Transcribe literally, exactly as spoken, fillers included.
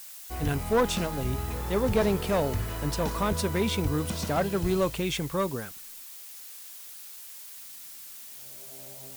And unfortunately, they were getting killed until conservation groups started a relocation program.